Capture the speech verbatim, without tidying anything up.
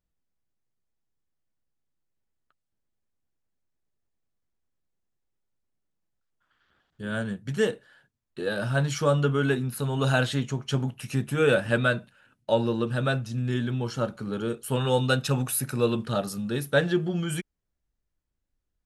Yani bir de e, hani şu anda böyle insanoğlu her şeyi çok çabuk tüketiyor ya, hemen alalım hemen dinleyelim o şarkıları sonra ondan çabuk sıkılalım tarzındayız. Bence bu müzik